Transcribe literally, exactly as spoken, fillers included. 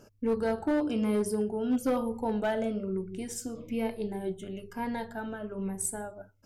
Lugha kuu inayozungumzwa huko Mbale ni Lugisu, pia inayojulikana kama Lumasaba.